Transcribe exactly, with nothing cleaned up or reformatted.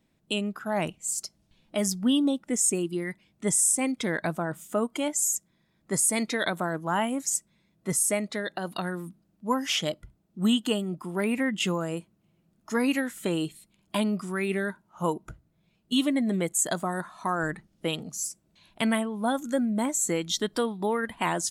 in Christ. As we make the Savior the center of our focus, the center of our lives, the center of our worship, we gain greater joy, greater faith, and greater hope, even in the midst of our hard things. And I love the message that the Lord has